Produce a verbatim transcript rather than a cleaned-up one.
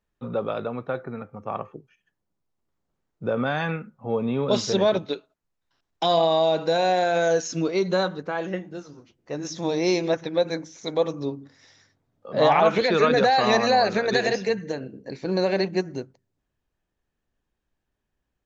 ده بقى ده متأكد انك ما تعرفوش. ده مان هو نيو بص انفينيتي. برضه. اه ده اسمه ايه ده بتاع الهند، اصبر كان اسمه ايه، ماثيماتكس برضه. ما آه على فكره اعرفش الفيلم ده غريب، راجاسان لا ولا الفيلم ده ايه غريب اسمه. جدا، الفيلم ده غريب جدا.